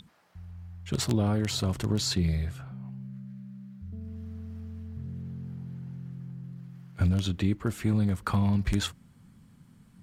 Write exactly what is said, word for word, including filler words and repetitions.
Just allow yourself to receive. And there's a deeper feeling of calm, peaceful